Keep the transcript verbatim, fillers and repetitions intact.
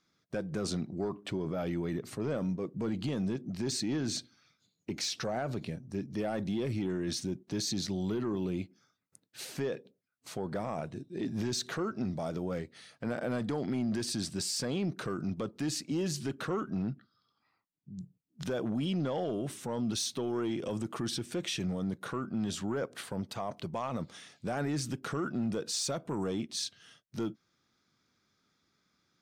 that doesn't work to evaluate it for them. But but again, th- this is extravagant. The, the idea here is that this is literally fit for God. This curtain, by the way, and I, and I don't mean this is the same curtain, but this is the curtain that we know from the story of the crucifixion, when the curtain is ripped from top to bottom. That is the curtain that separates the